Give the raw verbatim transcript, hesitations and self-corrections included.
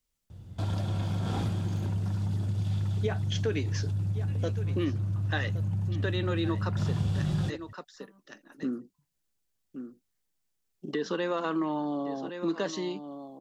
いや、一人です。いや、一人です。はい。一人乗りのカプセルみたいなね。のカプセルみたいなね。うん。で、それはあの昔